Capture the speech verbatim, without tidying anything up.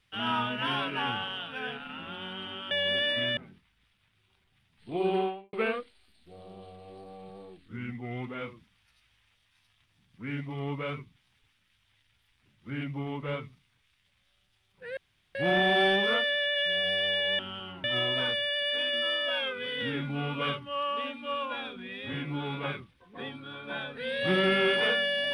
Move it, we move it, we move it, we move it, move it, we move it, we move it, we move it, we move it, we move it.